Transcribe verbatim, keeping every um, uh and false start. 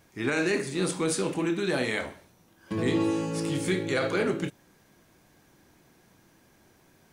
Et l'index vient se coincer entre les deux derrière. Et ce qui fait, et après le petit